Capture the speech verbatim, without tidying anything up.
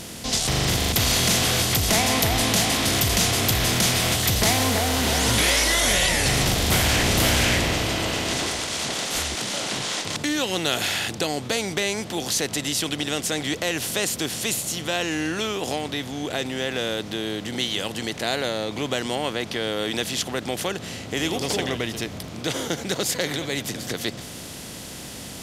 Dans Bang Bang pour cette édition deux mille vingt-cinq du Hellfest Festival, le rendez-vous annuel de, du meilleur du métal, euh, globalement, avec euh, une affiche complètement folle et des groupes dans sa globalité. Dans, dans sa globalité, tout à fait.